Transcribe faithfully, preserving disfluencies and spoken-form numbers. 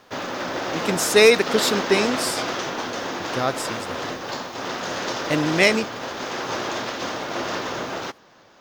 We can say the Christian things, but God sees them. And many